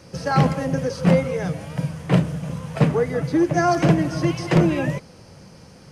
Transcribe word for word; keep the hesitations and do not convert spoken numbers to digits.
South end of the stadium, where your two thousand sixteen